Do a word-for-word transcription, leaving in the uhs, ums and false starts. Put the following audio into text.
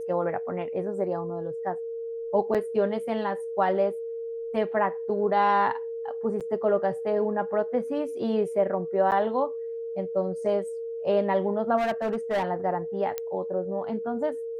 que volver a poner. Eso sería uno de los casos. O cuestiones en las cuales se fractura, pusiste, colocaste una prótesis y se rompió algo, entonces en algunos laboratorios te dan las garantías, otros no. Entonces